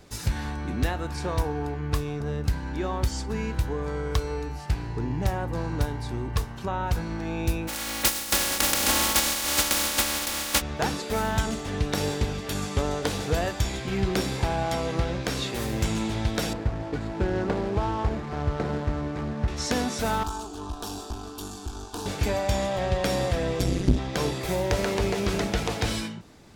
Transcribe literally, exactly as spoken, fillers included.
You never told me that your sweet words were never meant to apply to me. That's granted, but I bet you haven't changed. It's been a long time since I was okay.